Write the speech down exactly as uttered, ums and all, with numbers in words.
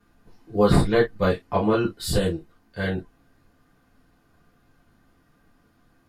was led by Amal Sen and